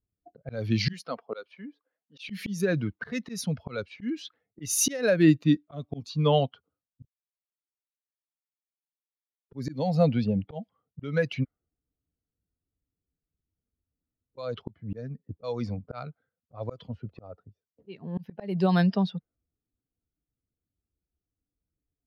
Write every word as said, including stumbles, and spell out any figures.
Elle avait juste un prolapsus. Il suffisait de traiter son prolapsus et si elle avait été incontinente poser dans un deuxième temps, de mettre une voie rétropubienne et pas horizontale par voie transobturatrice. Et on fait pas les deux en même temps sur